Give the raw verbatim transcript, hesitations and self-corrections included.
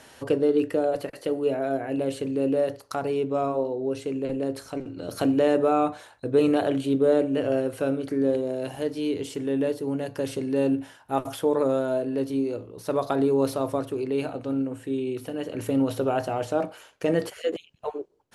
وكذلك تحتوي ع- على شلالات قريبة وشلالات خل- خلابة بين الجبال. آه، فمثل آه، هذه الشلالات، هناك شلال أقصر آه، الذي سبق لي وسافرت إليه أظن في سنة ألفين وسبعة عشر. كانت هذه